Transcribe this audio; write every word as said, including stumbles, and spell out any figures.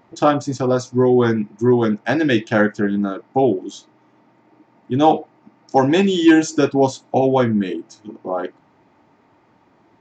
time since I last drew an, drew an anime character in a pose. You know, for many years that was all I made. Like,